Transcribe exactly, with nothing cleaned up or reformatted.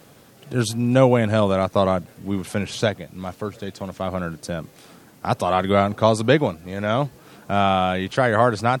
there's no way in hell that I thought I'd, we would finish second in my first Daytona five hundred attempt. I thought I'd go out and cause a big one, you know. Uh, you try your hardest not